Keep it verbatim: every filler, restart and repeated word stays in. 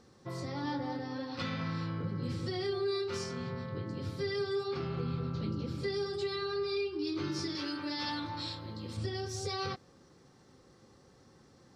When you feel empty, when you feel lonely, when you feel drowning into the ground, when you feel sad.